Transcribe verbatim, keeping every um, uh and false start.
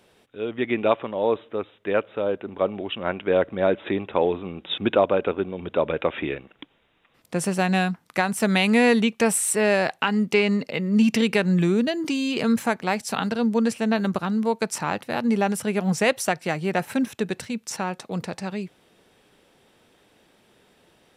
Wir gehen davon aus, dass derzeit im brandenburgischen Handwerk mehr als zehntausend Mitarbeiterinnen und Mitarbeiter fehlen. Das ist eine ganze Menge. Liegt das äh, an den niedrigeren Löhnen, die im Vergleich zu anderen Bundesländern in Brandenburg gezahlt werden? Die Landesregierung selbst sagt ja, jeder fünfte Betrieb zahlt unter Tarif.